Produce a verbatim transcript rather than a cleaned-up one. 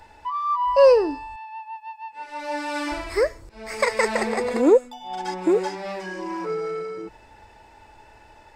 Hmm. Huh? Hmm? Hmm?